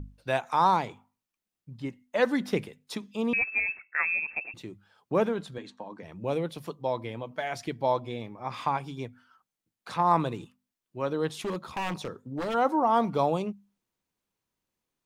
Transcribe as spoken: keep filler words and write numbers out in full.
that I get every ticket to any to, whether it's a baseball game, whether it's a football game, a basketball game, a hockey game, comedy, whether it's to a concert, wherever I'm going,